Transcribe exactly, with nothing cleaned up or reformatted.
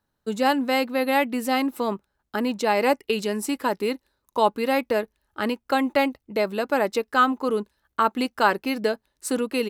तुज्यान वेगवेगळ्या design firm आनी जायरात एजन्सींखातीर कॉपीरायटर आनी कंटेंट डॅव्हलपराचें काम करून आपली कारकीर्द सुरू केली.